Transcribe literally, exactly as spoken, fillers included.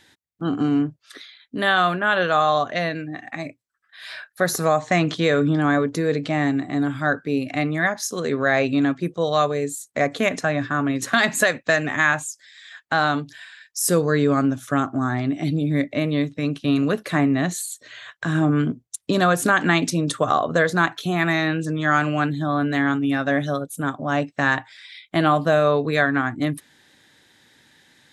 Mm-mm. No, not at all. And I, first of all, thank you. You know, I would do it again in a heartbeat. And you're absolutely right. You know, people always, I can't tell you how many times I've been asked, um, so were you on the front line? And you're, and you're thinking with kindness, um, you know, it's not nineteen twelve. There's not cannons and you're on one hill and they're on the other hill. It's not like that. And although we are not in